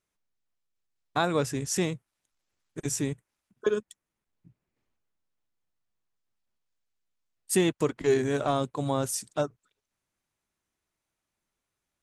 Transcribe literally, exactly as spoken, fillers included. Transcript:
Algo así, sí, sí, sí. Pero sí, porque ah, como así,